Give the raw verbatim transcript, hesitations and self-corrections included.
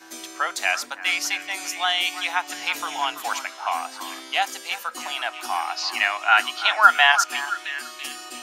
to protest, but they say things like you have to pay for law enforcement costs, you have to pay for cleanup costs, you know, uh, you can't wear a mask.